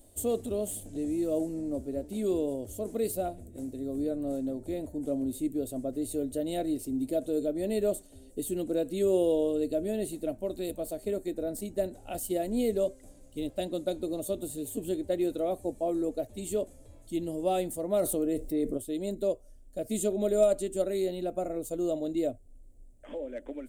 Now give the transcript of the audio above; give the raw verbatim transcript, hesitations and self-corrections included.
Nosotros, debido a un operativo sorpresa entre el gobierno de Neuquén junto al municipio de San Patricio del Chañar y el sindicato de camioneros, es un operativo de camiones y transporte de pasajeros que transitan hacia Añelo. Quien está en contacto con nosotros es el subsecretario de Trabajo, Pablo Castillo, quien nos va a informar sobre este procedimiento. Castillo, ¿cómo le va? Checho Arregui y Daniela Parra los saludan, buen día. Hola, ¿cómo le